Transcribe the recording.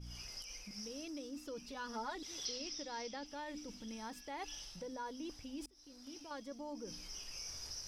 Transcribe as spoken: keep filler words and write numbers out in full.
में नेईं सोचेआ हा जे एह् कराए दा घर तुप्पने आस्तै दलाली फीस किन्नी वाजब होग।